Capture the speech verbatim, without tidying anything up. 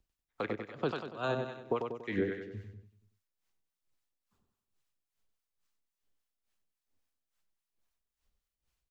Porque porque falta mal, porque yo